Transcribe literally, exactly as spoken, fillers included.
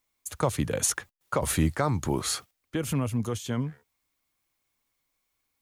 Coffee Desk. Coffee Campus. Pierwszym naszym gościem